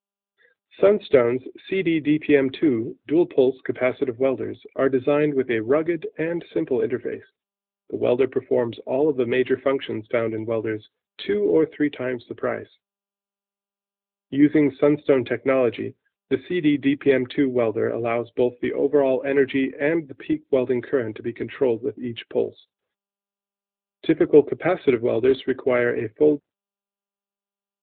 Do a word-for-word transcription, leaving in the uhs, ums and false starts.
Sunstone's C D D P M two dual-pulse capacitive welders are designed with a rugged and simple interface. The welder performs all of the major functions found in welders two or three times the price. Using Sunstone technology, the C D D P M two welder allows both the overall energy and the peak welding current to be controlled with each pulse. Typical capacitive welders require a full